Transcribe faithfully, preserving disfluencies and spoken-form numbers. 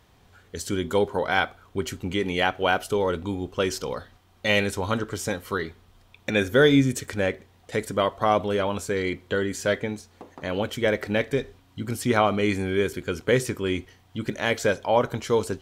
It's through the GoPro app, which you can get in the Apple App Store or the Google Play Store. And it's one hundred percent free. And it's very easy to connect. It takes about probably, I want to say thirty seconds. And once you got it connected, you can see how amazing it is, because basically you can access all the controls that